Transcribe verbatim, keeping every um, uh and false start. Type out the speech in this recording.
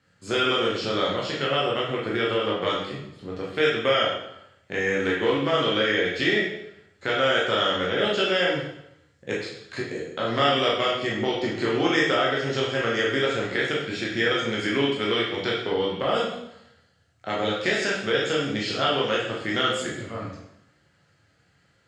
זה לממשלה. מה שקרה, הבנק המרכזי עבר לבנקים. זאת אומרת, הפד בא לגולדמן או ל-איי איי ג'י, קנה את המניות שלהם, את, אמר לבנקים, בואו תמכרו לי את האג"חים שלכם, אני אביא לכם כסף ושתהיה לכם נזילות ולא יתמוטט פה עוד בנק, אבל הכסף בעצם נשאר במערכת הפיננסית.